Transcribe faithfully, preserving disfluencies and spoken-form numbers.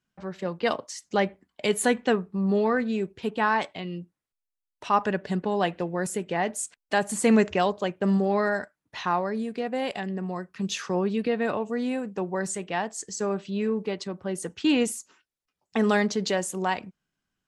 ever feel guilt. Like, it's like the more you pick at and pop at a pimple, like the worse it gets. That's the same with guilt. Like the more power you give it and the more control you give it over you, the worse it gets. So if you get to a place of peace and learn to just let